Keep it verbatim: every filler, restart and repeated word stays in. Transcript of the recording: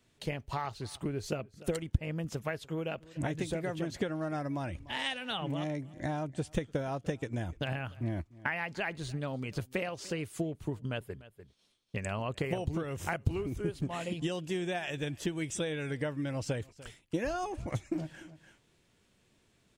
can't possibly screw this up. thirty payments. If I screw it up, I, I think the government's going to run out of money. I don't know. Well, yeah, I'll just take the. I'll take it now. Uh, yeah. I, I I just know me. It's a fail-safe, foolproof method. You know, okay, foolproof. I blew, I blew through this money. You'll do that, and then two weeks later, the government will say, you know.